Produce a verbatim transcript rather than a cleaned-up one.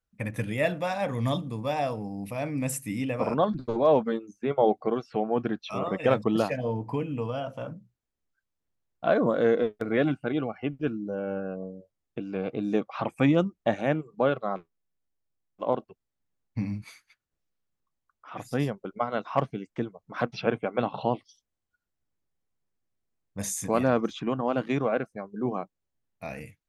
كانت الريال بقى رونالدو بقى وفاهم ناس تقيلة بقى. رونالدو بقى وبنزيما وكروس ومودريتش اه يا والرجاله كلها. باشا وكله بقى فاهم. ايوه، آه، الريال الفريق الوحيد اللي اللي, اللي حرفيا اهان بايرن على الارض. حرفيا بالمعنى الحرفي للكلمه، ما حدش عارف يعملها خالص. بس ولا يعني برشلونه ولا غيره عرف يعملوها. اي